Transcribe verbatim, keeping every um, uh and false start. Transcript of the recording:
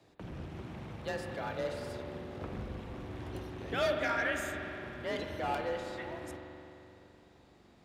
Yes, goddess. Go, goddess. Yes, goddess.